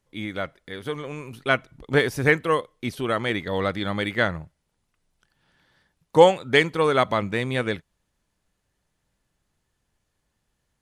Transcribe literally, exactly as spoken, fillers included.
y la, eso es un la, Centro y Suramérica o latinoamericano con dentro de la pandemia del